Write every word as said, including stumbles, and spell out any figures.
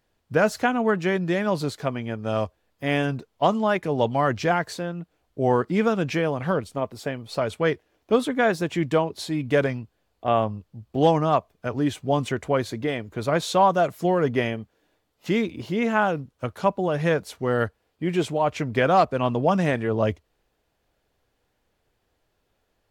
That's kind of where Jayden Daniels is coming in, though. And unlike a Lamar Jackson or even a Jalen Hurts, not the same size weight, those are guys that you don't see getting um, blown up at least once or twice a game. Because I saw that Florida game. He he had a couple of hits where you just watch him get up, and on the one hand, you're like,